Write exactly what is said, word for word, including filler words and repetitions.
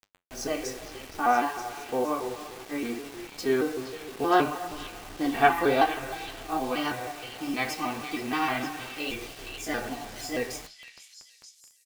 six, five, four, three, two, one. Then halfway up, all the way up. The next one is nine, eight, seven, six.